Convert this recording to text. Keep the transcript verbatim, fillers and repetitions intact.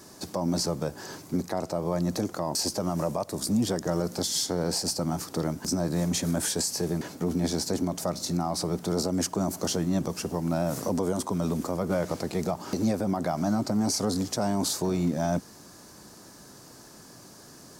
Pomysł, aby karta była nie tylko systemem rabatów, zniżek, ale też systemem, w którym znajdujemy się my wszyscy. Więc również jesteśmy otwarci na osoby, które zamieszkują w Koszalinie, bo przypomnę, obowiązku meldunkowego jako takiego nie wymagamy, natomiast rozliczają swój